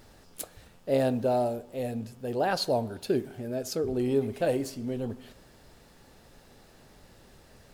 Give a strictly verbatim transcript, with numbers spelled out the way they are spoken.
And uh, and they last longer too, and that certainly is the case. You remember